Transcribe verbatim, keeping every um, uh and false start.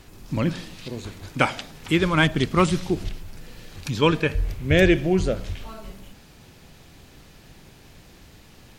Molim? Prozivka. Da. Idemo najprije prozivku. Izvolite. Meri Buza.